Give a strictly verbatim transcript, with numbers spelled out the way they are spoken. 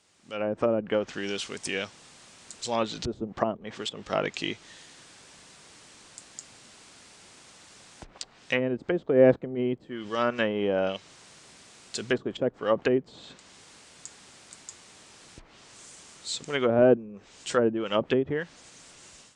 but I thought I'd go through this with you, as long as it doesn't prompt me for some product key. And it's basically asking me to run a, uh, to basically check for updates. So I'm going to go ahead and try to do an update here.